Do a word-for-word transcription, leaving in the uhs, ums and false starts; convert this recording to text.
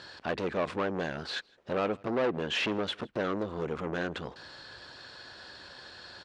I take off my mask, and out of politeness she must put down the hood of her mantle.